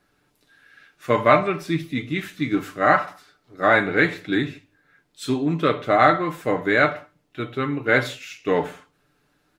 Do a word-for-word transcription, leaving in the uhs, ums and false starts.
Verwandelt sich die giftige Fracht rein rechtlich zu unter Tage verwertetem Reststoff,